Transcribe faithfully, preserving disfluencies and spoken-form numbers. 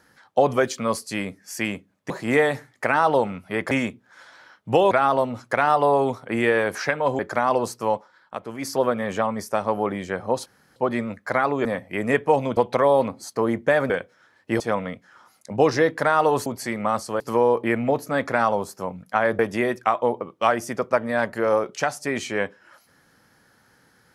Od večnosti si. Boh je kráľom, je kráľom. Boh kráľom kráľov, je všemohúce kráľovstvo. A tu vyslovene žalmista hovorí, že Hospodin kráľuje, je nepohnutý, trón stojí pevne, je silný. Božie kráľovstvo má svoje, je mocné kráľovstvo a je vedieť, a aj si to tak nejak častejšie